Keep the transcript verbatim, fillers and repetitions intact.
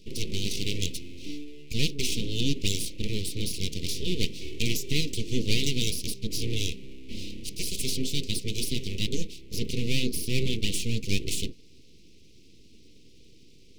потребно озеленить. Кладбища Неаполя в прямом смысле этого слова перестали вываливались из-под земли. В тысяча семьсот восьмидесятом году закрывают самое большое кладбище